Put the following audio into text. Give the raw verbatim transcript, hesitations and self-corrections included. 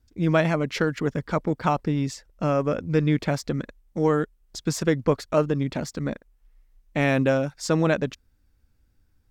You might have a church with a couple copies of uh, the New Testament or specific books of the New Testament. And uh, someone at the